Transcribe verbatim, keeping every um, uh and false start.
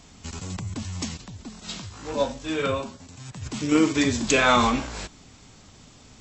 What I'll do, move these down.